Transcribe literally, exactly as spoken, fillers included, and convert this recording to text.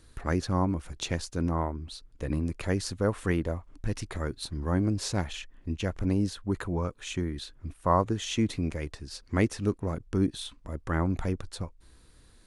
plate armour for chest and arms. Then in the case of Elfrida, petticoats and Roman sash in Japanese wickerwork shoes, and father's shooting gaiters made to look like boots by brown paper top.